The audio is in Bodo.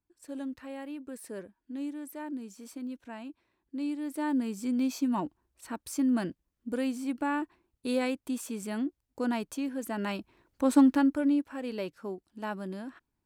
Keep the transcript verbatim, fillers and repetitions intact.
सोलोंथायारि बोसोर नैरोजा नैजिसेनिफ्राय नैरोजा नैजिनैसिमाव साबसिन मोन ब्रैजिबा एआइसिटिइजों गनायथि होजानाय फसंथानफोरनि फारिलाइखौ लाबोनो हागोन नामा?